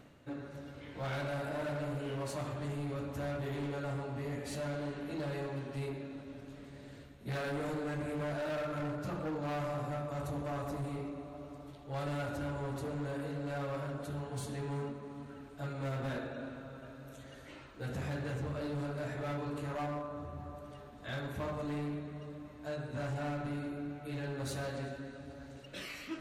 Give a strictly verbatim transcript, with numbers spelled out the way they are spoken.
وعلى آله وصحبه والتابعين لهم بإحسان إلى يوم الدين. يا أيها الذين آمنوا اتقوا الله حق تقاته ولا تموتن إلا وأنتم مسلمون. أما بعد، نتحدث أيها الأحباب الكرام عن فضل الذهاب إلى المساجد.